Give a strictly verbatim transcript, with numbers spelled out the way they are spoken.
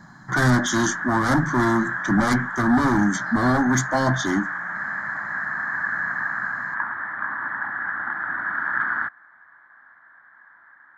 clearances were improved to make their moves more responsive.